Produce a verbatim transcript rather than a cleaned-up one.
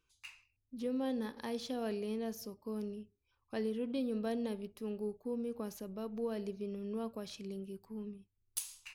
Juma na Aisha walienda sokoni. Walirudi nyumbani na vitunguu kumi kwa sababu walivinunua kwa shilingi kumi.